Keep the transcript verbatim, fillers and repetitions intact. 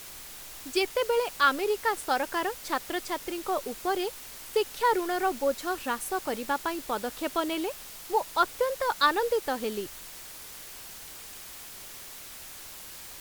ଯେତେବେଳେ ଆମେରିକା ସରକାର ଛାତ୍ରଛାତ୍ରୀଙ୍କ ଉପରେ ଶିକ୍ଷା ଋଣର ବୋଝ ହ୍ରାସ କରିବା ପାଇଁ ପଦକ୍ଷେପ ନେଲେ, ମୁଁ ଅତ୍ୟନ୍ତ ଆନନ୍ଦିତ ହେଲି।